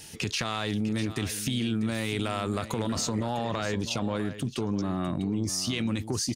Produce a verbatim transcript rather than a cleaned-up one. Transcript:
che c'ha in mente il film e la, la colonna sonora e diciamo è tutto un, un insieme, un ecosistema